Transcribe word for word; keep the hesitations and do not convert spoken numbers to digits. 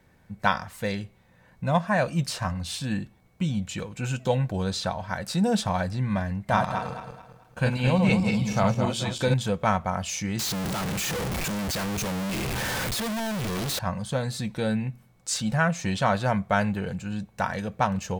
打飞，然后还有一场是 B 九，就是东博的小孩，其实那个小孩已经蛮大的了，可能有点遗传，或者是跟着爸爸学习棒球，珠江中野，所以他有一场算是跟其他学校还是他们班的人，就是打一个棒球